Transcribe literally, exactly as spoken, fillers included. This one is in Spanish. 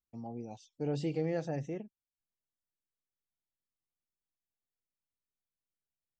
qué movidas. Pero sí, ¿qué me ibas a decir?